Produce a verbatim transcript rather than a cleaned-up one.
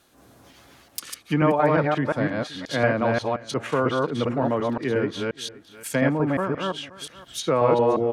You know, I have two things, and also the first and the foremost is family first. So